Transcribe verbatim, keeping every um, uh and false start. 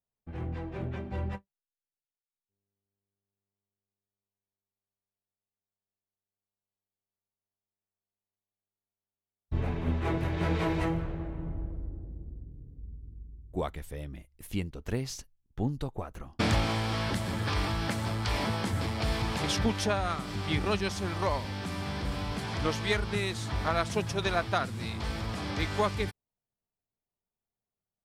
Quack F M ciento tres punto cuatro. Escucha Mi Rollo es el Rock los viernes a las ocho de la tarde de Quack F M.